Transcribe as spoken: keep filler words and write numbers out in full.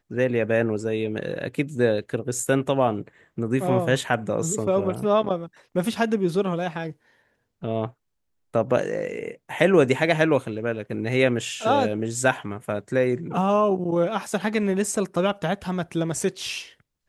زي اليابان وزي ما- اكيد كرغستان طبعا نظيفة ما اه فيهاش حد اصلا نظيفة ف أوي، بس اه ما ما فيش حد بيزورها ولا أي حاجة. اه. طب آه، حلوة دي، حاجة حلوة، خلي بالك ان هي مش اه آه، مش زحمة، فتلاقي ال... اه وأحسن حاجة إن لسه الطبيعة بتاعتها ما اتلمستش.